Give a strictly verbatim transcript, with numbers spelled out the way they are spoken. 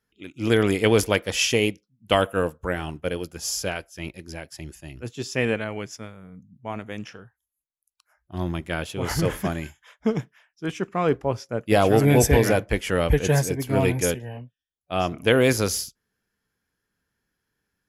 literally, it was like a shade darker of brown, but it was the exact same, exact same thing. Let's just say that I was uh, Bonaventure. Oh my gosh, it was so funny. So we should probably post that picture. Yeah, we'll, we'll post that picture up. Picture it's it's really good. Um, yeah. There is a